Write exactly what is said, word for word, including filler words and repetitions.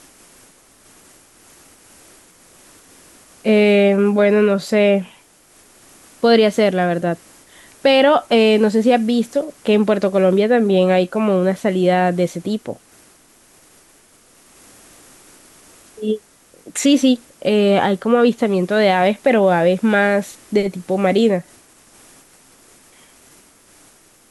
Eh, bueno, no sé, podría ser, la verdad. Pero eh, no sé si has visto que en Puerto Colombia también hay como una salida de ese tipo. Sí, sí, sí, eh, hay como avistamiento de aves, pero aves más de tipo marina.